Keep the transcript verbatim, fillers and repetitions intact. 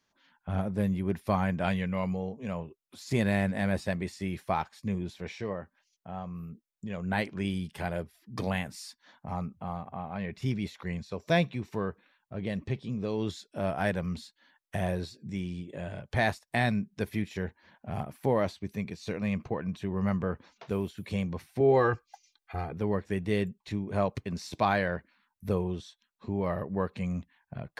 uh, than you would find on your normal, you know, C N N, M S N B C, Fox News for sure. Um, you know, nightly kind of glance on uh, on your T V screen. So thank you for, again, picking those uh, items as the uh, past and the future uh, for us. We think it's certainly important to remember those who came before, uh, the work they did to help inspire those who are working uh,